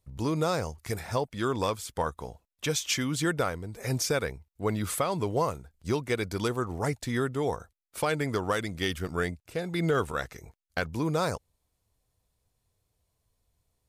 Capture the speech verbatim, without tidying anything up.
Blue Nile can help your love sparkle. Just choose your diamond and setting. When you've found the one, you'll get it delivered right to your door. Finding the right engagement ring can be nerve-wracking. At Blue Nile,